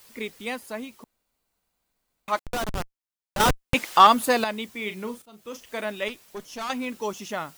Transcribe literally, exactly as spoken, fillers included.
ਕ੍ਰਿਤੀਆਂ ਸਹੀ ਇੱਕ ਆਮ ਸੈਲਾਨੀ ਭੀੜ ਨੂੰ ਸੰਤੁਸ਼ਟ ਕਰਨ ਲਈ ਉਤਸ਼ਾਹਹੀਣ ਕੋਸ਼ਿਸ਼ਾਂ।